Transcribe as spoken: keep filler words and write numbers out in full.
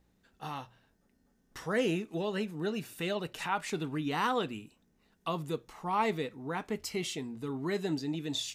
Uh, Prey, well, they really fail to capture the reality of the private repetition, the rhythms, and even